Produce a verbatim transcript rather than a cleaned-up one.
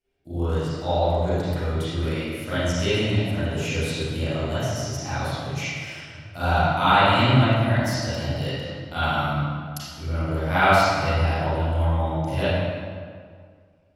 was all good to go to a Friendsgiving and friend of the show, Sophia Alessis' house, which uh, I and my parents attended. Um, we went over to their house. They had all the normal, they had